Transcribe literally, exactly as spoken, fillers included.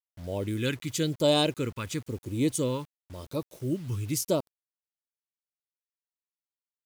Modular kitchen तयार करपाचे प्रक्रियेचो म्हाका खूब भंय दिसता.